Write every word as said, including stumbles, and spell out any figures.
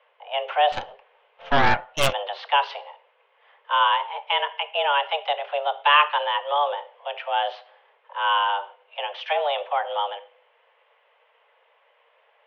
in prison for even discussing it. Uh, and, you know, I think that if we look back on that moment, which was, uh, you know, extremely important moment